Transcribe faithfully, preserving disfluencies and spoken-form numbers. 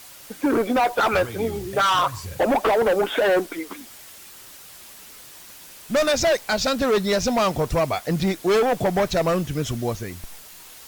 still di na Chamlet ni na omo ka won omo share M P P. No na say Ashanti region yese mo ankoto aba nti we wo kobo chairman ntumi so bo say.